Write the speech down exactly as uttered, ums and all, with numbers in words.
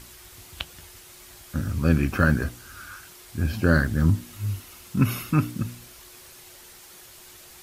And Lindy trying to distract him.